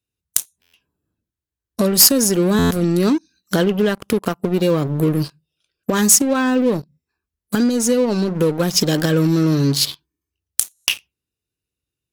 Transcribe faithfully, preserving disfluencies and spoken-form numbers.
Olusozi luwanvu nnyo nga ludula kutuuka ku bire waggulu. Wansi waalwo wamezeewo omuddo ogwa kiragala omulungi.